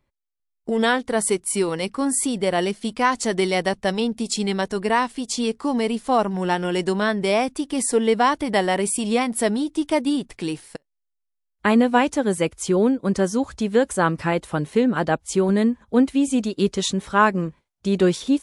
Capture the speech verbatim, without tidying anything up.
Un'altra sezione considera l'efficacia degli adattamenti cinematografici e come riformulano le domande etiche sollevate dalla resilienza mitica di Heathcliff. Eine weitere Sektion untersucht die Wirksamkeit von Filmadaptionen und wie sie die ethischen Fragen, die durch